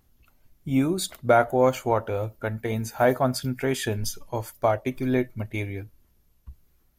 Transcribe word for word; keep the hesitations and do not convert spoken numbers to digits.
Used backwash water contains high concentrations of particulate material.